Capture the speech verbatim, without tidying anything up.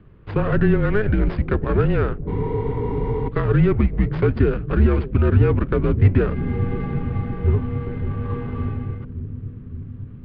Tak ada yang aneh dengan sikap anaknya. Kak Arya baik-baik saja. Arya sebenarnya berkata tidak.